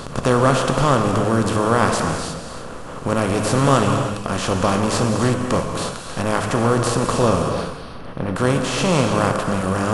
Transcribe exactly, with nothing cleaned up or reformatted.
There rushed upon me the words of Erasmus, "When I get some money, I shall buy me some Greek books, and afterwards some clothes," and a great shame wrapped me around